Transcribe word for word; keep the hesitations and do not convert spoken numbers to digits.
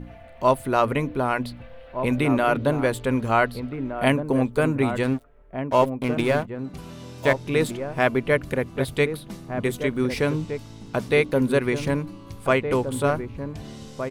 of flowering plants in the northern Western Ghats and Konkan region of India, checklist habitat characteristics, distribution ਅਤੇ conservation, phytoxia